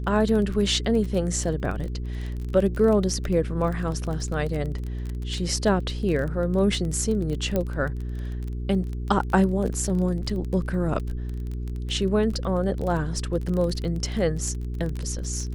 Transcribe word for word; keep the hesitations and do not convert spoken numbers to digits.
I don't wish anything said about it, but a girl disappeared from our house last night, and she stopped here, her emotions seeming to choke her, and I, I want someone to look her up. She went on at last with the most intense emphasis.